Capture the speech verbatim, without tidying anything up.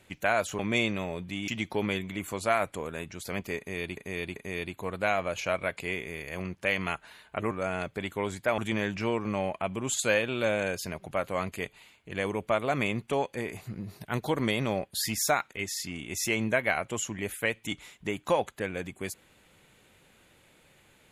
o meno di cidi come il glifosato. Lei giustamente eh, eh, ricordava, Sciarra, che è un tema, allora, pericolosità, ordine del giorno a Bruxelles, se ne è occupato anche l'Europarlamento, e ancor meno si sa e si, e si è indagato sugli effetti dei cocktail di questo